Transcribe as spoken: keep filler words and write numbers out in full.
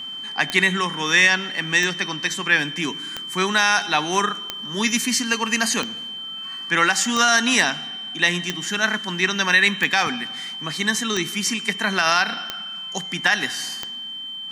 a quienes los rodean en medio de este contexto preventivo. Fue una labor muy difícil de coordinación, pero la ciudadanía y las instituciones respondieron de manera impecable. Imagínense lo difícil que es trasladar hospitales,